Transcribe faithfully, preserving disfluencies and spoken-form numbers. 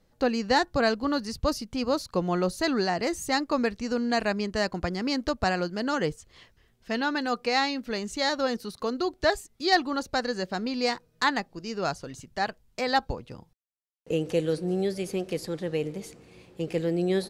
En la actualidad, por algunos dispositivos, como los celulares, se han convertido en una herramienta de acompañamiento para los menores, fenómeno que ha influenciado en sus conductas y algunos padres de familia han acudido a solicitar el apoyo. En que los niños dicen que son rebeldes, en que los niños